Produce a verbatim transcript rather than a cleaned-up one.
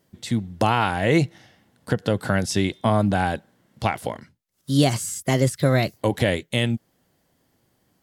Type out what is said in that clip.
to buy cryptocurrency on that platform. Yes, that is correct. Okay. And